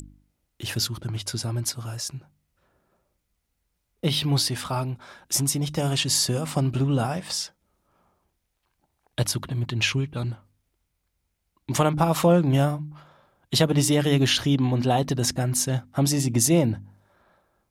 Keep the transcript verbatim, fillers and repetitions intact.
Ich versuchte mich zusammenzureißen. Ich muss Sie fragen, sind Sie nicht der Regisseur von Blue Lives? Er zuckte mit den Schultern. Von ein paar Folgen, ja. Ich habe die Serie geschrieben und leite das Ganze. Haben Sie sie gesehen?